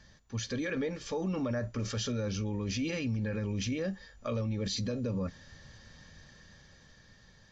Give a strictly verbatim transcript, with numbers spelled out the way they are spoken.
Posteriorment fou nomenat professor de zoologia i mineralogia a la Universitat de Bonn.